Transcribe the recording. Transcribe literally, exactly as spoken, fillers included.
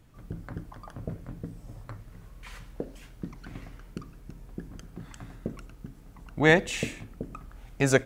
which is a